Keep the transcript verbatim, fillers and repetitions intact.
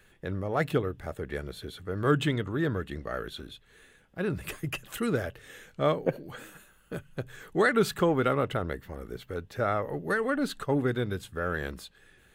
and molecular pathogenesis of emerging and re-emerging viruses. I didn't think I'd get through that. Uh, where does COVID, I'm not trying to make fun of this, but uh, where, where does COVID and its variants